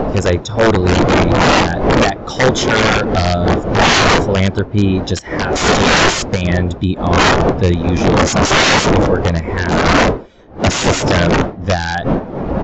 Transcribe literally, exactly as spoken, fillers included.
because I totally agree that that culture of philanthropy just has to expand beyond the usual suspects if we're going to have a system that